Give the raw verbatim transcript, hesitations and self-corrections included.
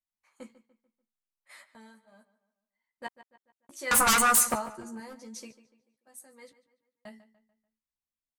Aham. Tinha as as fotos, né, de antiga com essa mesma